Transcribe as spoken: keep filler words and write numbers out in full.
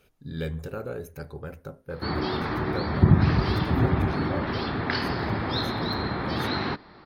L'entrada està coberta per una petita teulada i està flanquejada per unes obertures quadrangulars.